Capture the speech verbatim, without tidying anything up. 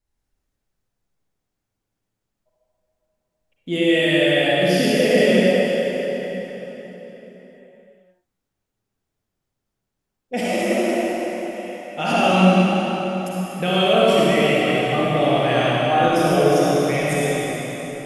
Yeah, yeah. um, no, I know what you mean. Like, I'm going, man. Why does it always look fancy?